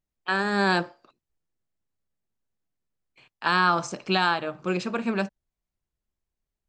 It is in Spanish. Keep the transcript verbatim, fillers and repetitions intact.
Ah, ah, o sea, claro, porque yo, por ejemplo,